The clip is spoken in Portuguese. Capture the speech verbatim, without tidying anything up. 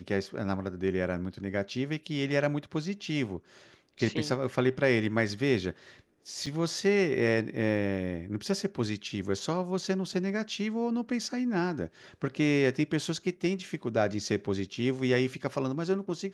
que a namorada dele era muito negativa e que ele era muito positivo. Que ele Sim. pensava, eu falei para ele, mas veja, se você é, é, não precisa ser positivo, é só você não ser negativo ou não pensar em nada. Porque tem pessoas que têm dificuldade em ser positivo e aí fica falando, mas eu não consigo